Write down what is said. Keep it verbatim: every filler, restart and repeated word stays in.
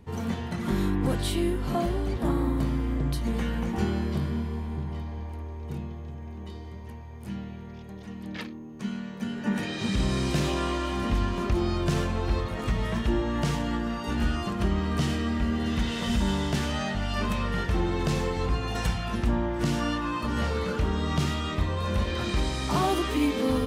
what you hold on to. All the people